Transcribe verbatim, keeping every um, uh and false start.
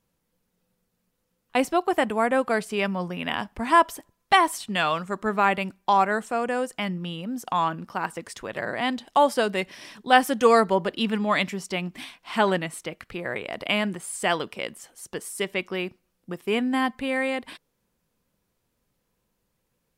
I spoke with Eduardo Garcia Molina, perhaps best known for providing otter photos and memes on Classics Twitter, and also the less adorable but even more interesting Hellenistic period, and the Seleucids, specifically within that period.